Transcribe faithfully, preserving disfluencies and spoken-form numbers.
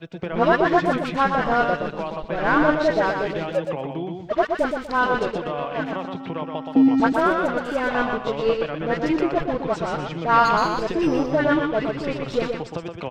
Infrastruktura platforma postavit